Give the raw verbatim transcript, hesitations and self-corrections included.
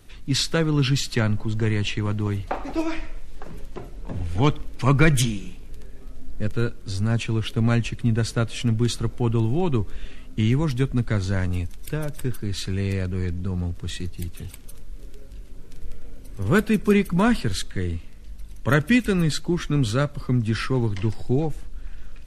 и ставила жестянку с горячей водой. Готово? Вот погоди. Это значило, что мальчик недостаточно быстро подал воду, и его ждет наказание. Так их и следует, думал посетитель. В этой парикмахерской, пропитанной скучным запахом дешевых духов,